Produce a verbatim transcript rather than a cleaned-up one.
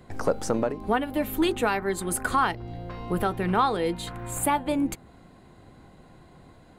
clip somebody. One of their fleet drivers was caught, without their knowledge, seven